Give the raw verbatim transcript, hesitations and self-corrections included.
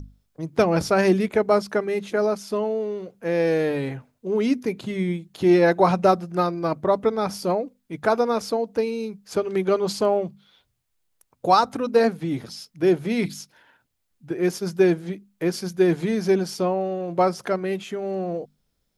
Então, essa relíquia, basicamente, elas são é, um item que, que é guardado na, na própria nação, e cada nação tem, se eu não me engano, são quatro devirs. Devirs, esses, devi, esses devirs, eles são basicamente um.